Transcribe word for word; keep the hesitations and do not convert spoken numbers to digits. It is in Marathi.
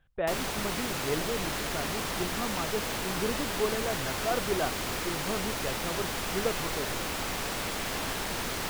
पॅरिसमधील रेल्वे निरीक्षकांनी जेव्हा माझ्या इंग्रजीत बोलायला नकार दिला तेव्हा मी त्याच्यावर चिडत होतो.